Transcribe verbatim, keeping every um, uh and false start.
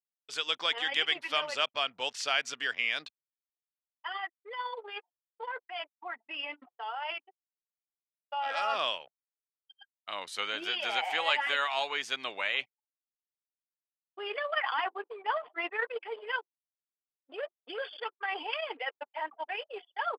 Does it look like and you're I giving thumbs up on both sides of your hand? Uh, no, it's more bent towards the inside. But, oh. Um, oh, so does, yeah, does it feel like they're I, always in the way? Well, you know what? I wouldn't know, Freebeer, because, you know, you you shook my hand at the Pennsylvania show.